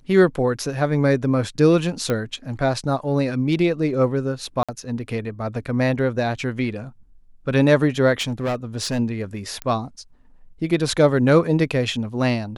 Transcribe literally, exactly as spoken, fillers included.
He reports that having made the most diligent search and passed not only immediately over the spots indicated by the commander of the Atrevida, but in every direction throughout the vicinity of these spots, he could discover no indication of land